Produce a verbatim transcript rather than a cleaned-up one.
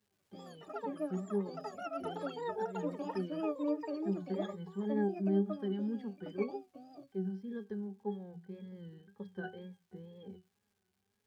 Venezuela, me gustaría mucho Perú, que eso sí lo tengo como que el costa, este,